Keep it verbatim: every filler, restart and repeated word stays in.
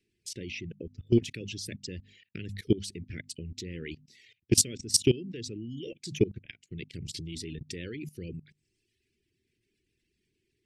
station of the horticulture sector and, of course, impact on dairy. Besides the storm, there's a lot to talk about when it comes to New Zealand dairy, from